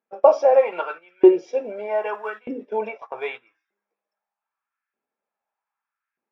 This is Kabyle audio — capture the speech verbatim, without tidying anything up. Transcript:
Aṭas ara yenɣen iman-nsen mi ara walin tuli teqbaylit.